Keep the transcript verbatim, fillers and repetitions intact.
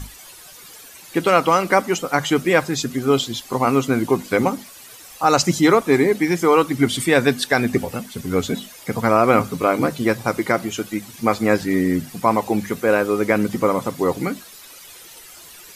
Και τώρα το αν κάποιος αξιοποιεί αυτές τις επιδόσεις προφανώς είναι δικό του θέμα, αλλά στη χειρότερη, επειδή θεωρώ ότι η πλειοψηφία δεν τις κάνει τίποτα σε επιδόσεις και το καταλαβαίνω αυτό το πράγμα, και γιατί θα πει κάποιος ότι μας νοιάζει που πάμε ακόμη πιο πέρα εδώ, δεν κάνουμε τίποτα με αυτά που έχουμε.